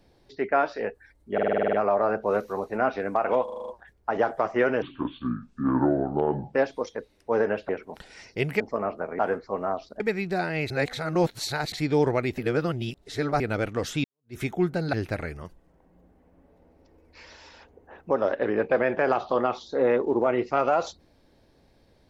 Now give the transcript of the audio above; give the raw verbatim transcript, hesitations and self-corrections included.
y a la hora de poder promocionar. Sin embargo, hay actuaciones pues, que pueden estar en riesgo ¿En, qué? en zonas de río, en zonas... ¿Qué medida es la exanoz ha sido urbanizado ni selva en haberlo sido? ¿Dificultan el terreno? Bueno, evidentemente las zonas eh, urbanizadas